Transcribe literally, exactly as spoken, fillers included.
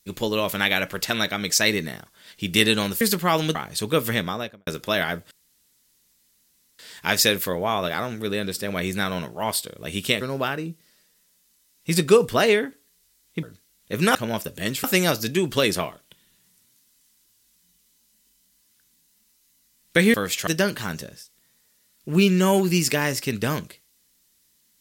You pull it off, and I got to pretend like I'm excited now. He did it on the... Here's the problem with... So good for him. I like him as a player. I've I've said for a while, like, I don't really understand why he's not on a roster. Like, he can't... for nobody. He's a good player. He, if not, come off the bench. Nothing else. The dude plays hard. But here's the first try. The dunk contest. We know these guys can dunk.